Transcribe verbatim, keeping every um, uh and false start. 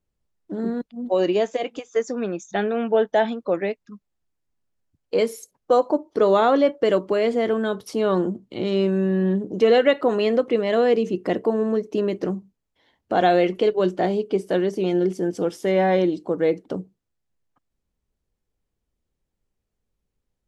Mm, Podría ser que esté suministrando un voltaje incorrecto. es poco probable, pero puede ser una opción. Em, yo le recomiendo primero verificar con un multímetro para ver que el voltaje que está recibiendo el sensor sea el correcto.